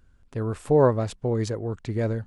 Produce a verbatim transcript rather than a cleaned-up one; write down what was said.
There were four of us boys that worked together.